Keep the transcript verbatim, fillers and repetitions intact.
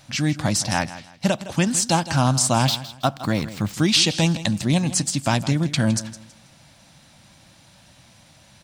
luxury price tag. Hit up quince.com slash upgrade for free shipping and three sixty-five day returns.